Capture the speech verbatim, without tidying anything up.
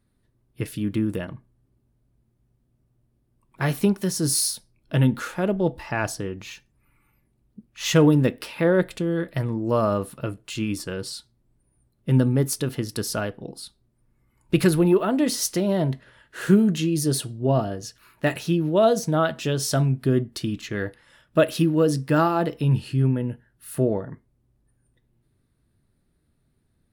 if you do them. I think this is an incredible passage showing the character and love of Jesus in the midst of his disciples. Because when you understand who Jesus was, that he was not just some good teacher, but he was God in human form.